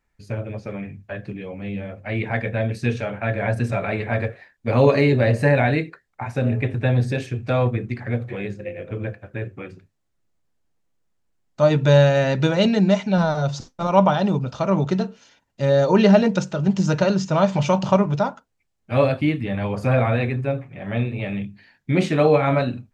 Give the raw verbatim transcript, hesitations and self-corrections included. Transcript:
تستخدم مثلا حياته اليوميه، اي حاجه تعمل سيرش على حاجه، عايز تسال اي حاجه، بقى هو ايه بقى يسهل عليك احسن من انك انت تعمل سيرش بتاعه، بيديك حاجات كويسه يعني، يجيب لك نتائج كويسه. طيب آه، بما ان ان احنا في سنه رابعه يعني وبنتخرج وكده، آه، قول لي هل انت استخدمت الذكاء الاصطناعي في مشروع التخرج بتاعك؟ اه اكيد، يعني هو سهل عليا جدا يعني، يعني مش اللي هو عمل